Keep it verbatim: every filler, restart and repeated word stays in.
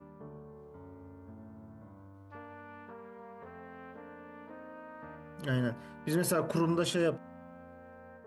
Aynen. Biz mesela kurumda şey yap